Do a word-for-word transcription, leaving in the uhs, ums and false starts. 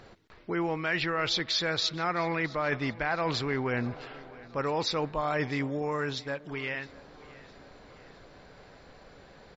We will measure our success not only by the battles we win, but also by the wars that we end.